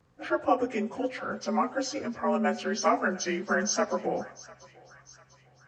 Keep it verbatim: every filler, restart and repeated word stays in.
Republican culture, democracy and parliamentary sovereignty were inseparable.